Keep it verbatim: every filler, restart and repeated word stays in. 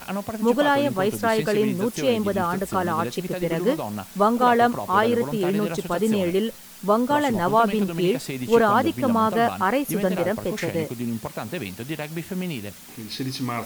முகலாய வைஸ்ராய்களின் நூற்றி ஐம்பது ஆண்டுகால ஆட்சிக்கு பிறகு வங்காளம் ஆயிரத்தி எழுநூற்றி பதினேழில் வங்காள நவாபின் கீழ் ஒரு ஆதிக்கமாக அரை சுதந்திரம் பெற்றது.